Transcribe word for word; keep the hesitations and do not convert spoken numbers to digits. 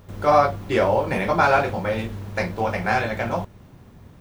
ก็เดี๋ยวไหนๆก็มาแล้วเดี๋ยวผมไปแต่งตัวแต่งหน้าเลยแล้วกันเนาะ